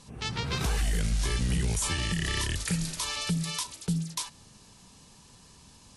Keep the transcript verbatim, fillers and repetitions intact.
Oriente Music.